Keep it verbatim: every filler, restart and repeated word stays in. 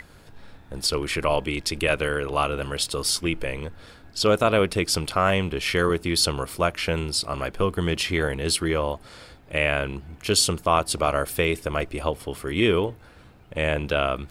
And so we should all be together. A lot of them are still sleeping. So I thought I would take some time to share with you some reflections on my pilgrimage here in Israel and just some thoughts about our faith that might be helpful for you. And um,